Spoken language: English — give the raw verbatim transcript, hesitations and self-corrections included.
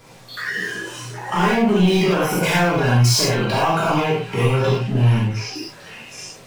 I am the leader of the caravan, said a dark-eyed bearded man.